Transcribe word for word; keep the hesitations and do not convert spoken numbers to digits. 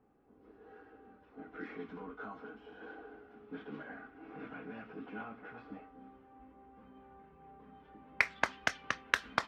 I appreciate the vote of confidence, Mister Mayor. You're the right man for the job, trust me.